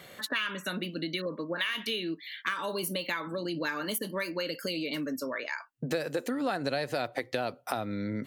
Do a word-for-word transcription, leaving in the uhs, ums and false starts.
time as some people to do it, but when I do, I always make out really well, and it's a great way to clear your inventory out. The the through line that I've uh, picked up um,